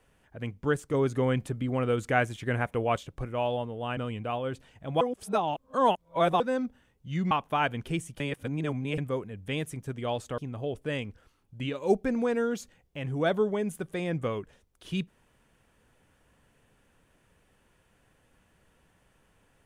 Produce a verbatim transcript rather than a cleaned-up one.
I think Briscoe is going to be one of those guys that you're going to have to watch to put it all on the line, million dollars. And while them, you top five and Casey and you know me and vote and advancing to the All-Star, the whole thing. The open winners and whoever wins the fan vote keep